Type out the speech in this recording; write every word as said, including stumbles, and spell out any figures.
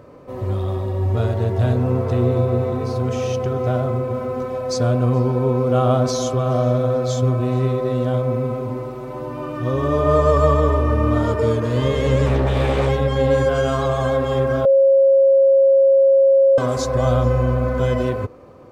Verdanti sushtutam sanuraswa suviryam Om Agni Miraya Astam Padib